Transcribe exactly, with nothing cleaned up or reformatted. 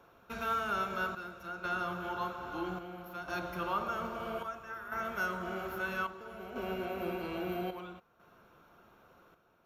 ما ابتلاه ربه فأكرمه ونعمه فيقول